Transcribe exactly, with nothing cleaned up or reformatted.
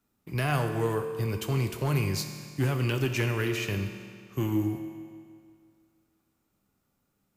Now we're in the twenty twenties, you have another generation who